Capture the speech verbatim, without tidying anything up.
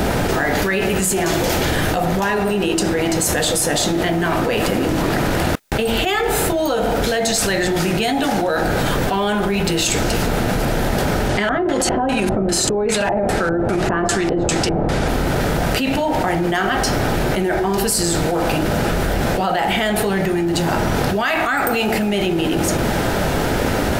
are a great example of why we need to bring it to special session and not wait any longer. A handful of legislators will begin to work on redistricting. And I will tell you from the stories that I have heard from past redistricting, people are not in their offices working while that handful are doing the job. Why aren't we in committee meetings?